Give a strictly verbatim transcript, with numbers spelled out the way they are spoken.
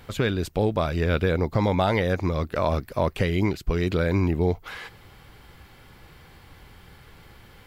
også lidt sprogbarriere der. Nu kommer mange af dem og, og, og kan engelsk på et eller andet niveau.